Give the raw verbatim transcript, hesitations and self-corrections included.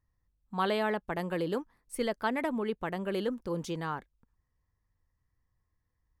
மலையாளப் படங்களிலும் சில கன்னட மொழிப் படங்களிலும் தோன்றினார்.